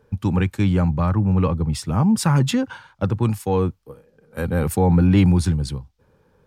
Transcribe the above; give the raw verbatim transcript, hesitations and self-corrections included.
untuk mereka yang baru memeluk agama Islam sahaja ataupun for uh, for Malay Muslim as well?